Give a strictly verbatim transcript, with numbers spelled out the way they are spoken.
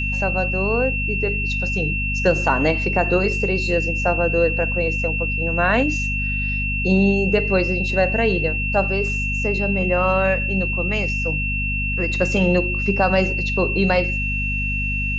Salvador e, de, tipo assim, descansar, né? Ficar dois, três dias em Salvador para conhecer um pouquinho mais e depois a gente vai para a ilha. Talvez seja melhor ir no começo, tipo assim, no, ficar mais, tipo, ir mais